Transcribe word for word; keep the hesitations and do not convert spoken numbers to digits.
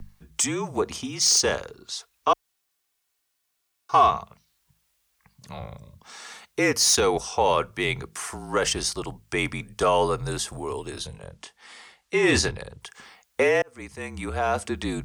Do what he says. Huh. Oh, it's so hard being a precious little baby doll in this world, isn't it? Isn't it? Everything you have to do